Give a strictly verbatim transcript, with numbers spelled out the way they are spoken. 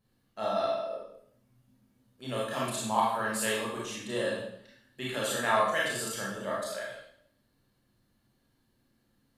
uh, you know, come to mock her and say, look what you did, because her now apprentice has turned to the dark side.